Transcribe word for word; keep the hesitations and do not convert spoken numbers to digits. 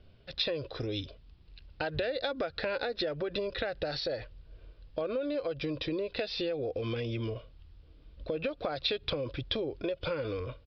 ɛkyɛn kuro yi. Adai Abaka agye abodin krata sɛ ɔno ne ɔdwontoni kɛseɛ wɔ ɔman yi mu. Kwadwo Kwakye tɔn pito ne paano.